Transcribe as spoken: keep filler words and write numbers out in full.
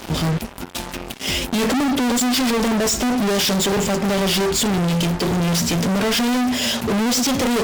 эки миң тогузунчу жылдан баштап Яшин Зугуров атындагы Жетису мемлекеттик университети муражайы университет